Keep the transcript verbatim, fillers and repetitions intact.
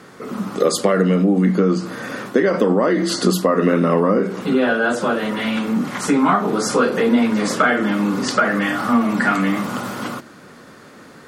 a Spider-Man movie because they got the rights to Spider-Man now, right? Yeah, that's why they named... See, Marvel was slick. They named their Spider-Man movie Spider-Man Homecoming.